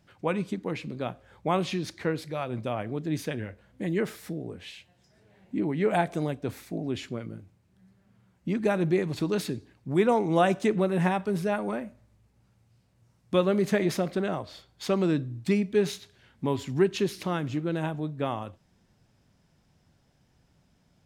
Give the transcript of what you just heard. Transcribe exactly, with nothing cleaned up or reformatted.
Why do you keep worshiping God? Why don't you just curse God and die? What did he say to her? Man, you're foolish. You, you're acting like the foolish women. You got to be able to listen. We don't like it when it happens that way. But let me tell you something else. Some of the deepest, most richest times you're going to have with God